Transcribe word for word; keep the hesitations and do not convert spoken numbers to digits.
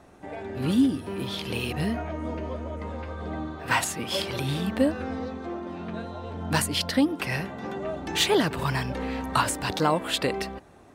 Wie ich lebe? Was ich liebe? Was ich trinke? Schillerbrunnen aus Bad Lauchstädt.